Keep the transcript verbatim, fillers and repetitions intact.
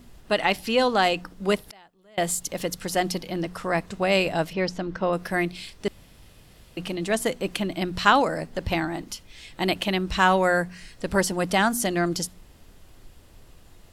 But I feel like with that list, if it's presented in the correct way of here's some co-occurring, that we can address it, it can empower the parent, and it can empower the person with Down syndrome to